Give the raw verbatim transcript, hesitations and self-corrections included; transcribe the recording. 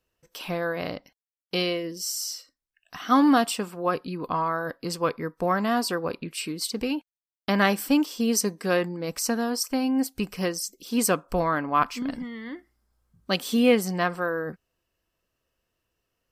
Carrot is how much of what you are is what you're born as or what you choose to be. And I think he's a good mix of those things because he's a born watchman. Mm-hmm. Like, he is never...